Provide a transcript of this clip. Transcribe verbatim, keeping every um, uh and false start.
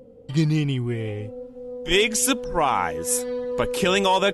Anyway. Big surprise. But killing all the